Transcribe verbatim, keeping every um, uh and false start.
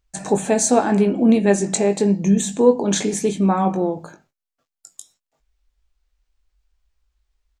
Professor an den Universitäten Duisburg und schließlich Marburg.